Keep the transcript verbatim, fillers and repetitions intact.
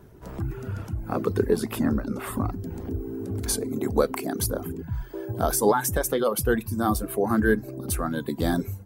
uh, but there is a camera in the front, so you can do webcam stuff. Uh, so the last test I got was thirty-two thousand four hundred. Let's run it again.